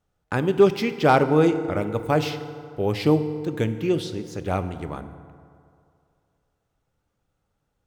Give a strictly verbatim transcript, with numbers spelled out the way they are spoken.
امہِ دۄہ چھِ چاروٲے رنگہٕ پھش، پوشو تہٕ گھنٹیو سۭتۍ سجاونہٕ یِوان۔